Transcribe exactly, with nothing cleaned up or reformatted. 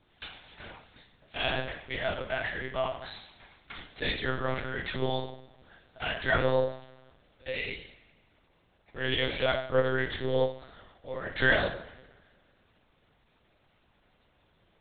And we have a battery box, takes your rotary tool, a Dremel, a Radio Shack rotary tool, or a drill.